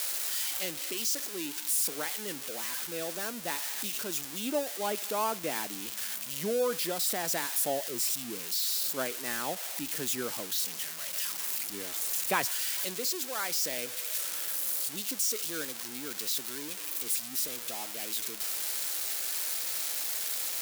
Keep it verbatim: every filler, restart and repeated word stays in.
and basically threaten and blackmail them that because we don't like Dog Daddy, you're just as at fault as he is right now because you're hosting him right now. Yeah. Guys, and this is where I say, we could sit here and agree or disagree if you think Dog Daddy's a good